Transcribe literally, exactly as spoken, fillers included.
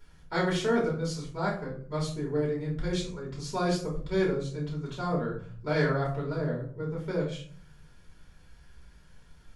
I was sure that Missus Blackman must be waiting impatiently to slice the potatoes into the chowder, layer after layer, with the fish.